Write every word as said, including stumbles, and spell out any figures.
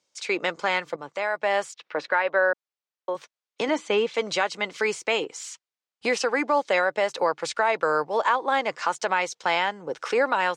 treatment plan from a therapist, prescriber, in a safe and judgment-free space. Your Cerebral therapist or prescriber will outline a customized plan with clear milestones